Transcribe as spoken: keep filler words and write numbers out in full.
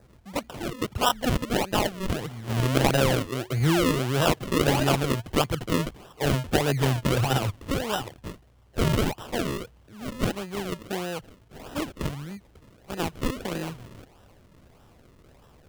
the problem now